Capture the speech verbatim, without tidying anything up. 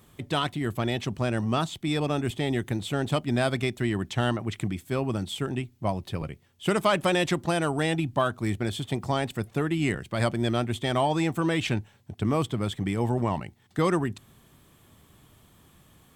Doctor, your financial planner must be able to understand your concerns, help you navigate through your retirement, which can be filled with uncertainty, volatility. Certified financial planner Randy Barkley has been assisting clients for thirty years by helping them understand all the information that to most of us can be overwhelming. Go to re-